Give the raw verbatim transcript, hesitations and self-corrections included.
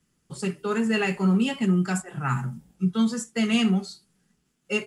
sectores de la economía que nunca cerraron. Entonces tenemos, eh,